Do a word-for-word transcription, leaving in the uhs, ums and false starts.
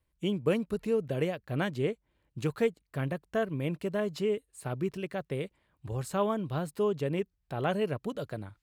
ᱤᱧ ᱵᱟᱹᱧ ᱯᱟᱹᱛᱭᱟᱹᱣ ᱫᱟᱲᱮᱭᱟᱜ ᱠᱟᱱᱟ ᱡᱮ ᱡᱚᱠᱷᱮᱡ ᱠᱚᱱᱰᱟᱠᱴᱚᱨ ᱢᱮᱱ ᱠᱮᱫᱟᱭ ᱡᱮ ᱥᱟᱹᱵᱤᱠ ᱞᱮᱠᱟᱛᱮ ᱵᱷᱚᱨᱥᱟᱣᱟᱱ ᱵᱟᱥ ᱫᱚ ᱡᱟᱹᱱᱤᱡ ᱛᱟᱞᱟᱨᱮ ᱨᱟᱹᱯᱩᱫ ᱟᱠᱟᱱᱟ ᱾